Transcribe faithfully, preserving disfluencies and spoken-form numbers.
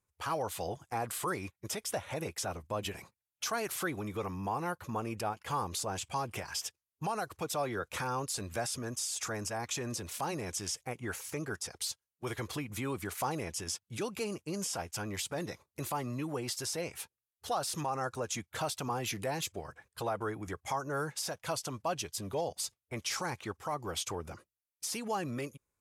Powerful, ad-free, and takes the headaches out of budgeting. Try it free when you go to monarchmoney.com slash podcast. Monarch puts all your accounts, investments, transactions, and finances at your fingertips. With a complete view of your finances, you'll gain insights on your spending and find new ways to save. Plus, Monarch lets you customize your dashboard, collaborate with your partner, set custom budgets and goals, and track your progress toward them. See why Mint